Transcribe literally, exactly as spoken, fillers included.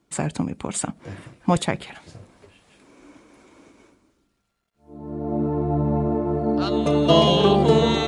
سرتون میپرسم. متشکرم. اللهم